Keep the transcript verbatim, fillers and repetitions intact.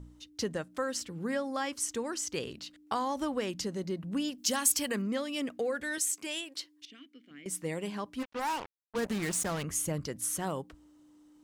to the first real-life store stage, all the way to the did we just hit a million orders stage. Shopify is there to help you grow. Whether you're selling scented soap